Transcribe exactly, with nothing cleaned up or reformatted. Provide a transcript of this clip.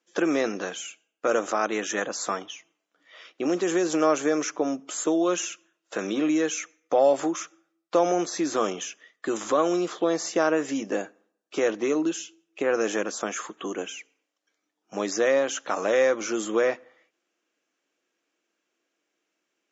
tremendas para várias gerações. E muitas vezes nós vemos como pessoas, famílias, povos, tomam decisões que vão influenciar a vida, quer deles, quer das gerações futuras. Moisés, Caleb, Josué.